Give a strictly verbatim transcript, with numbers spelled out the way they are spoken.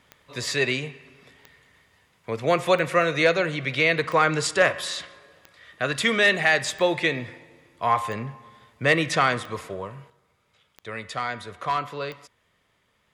The city. With one foot in front of the other, he began to climb the steps. Now the two men had spoken often, many times before, during times of conflict,